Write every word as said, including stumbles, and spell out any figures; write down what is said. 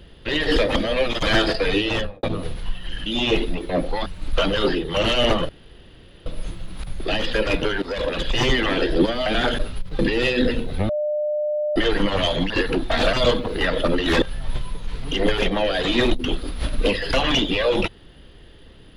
Isso, manda um abraço aí, e me concordo para meus irmãos, lá em Senador José Francisco, Arizona, dele, meu irmão Almir do Pará e a família, e meu irmão Ailton, em São Miguel